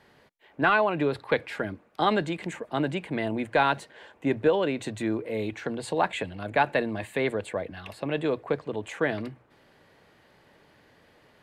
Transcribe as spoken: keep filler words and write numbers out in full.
Now I want to do a quick trim. On the, D on the D command, we've got the ability to do a trim to selection, and I've got that in my favorites right now. So I'm going to do a quick little trim.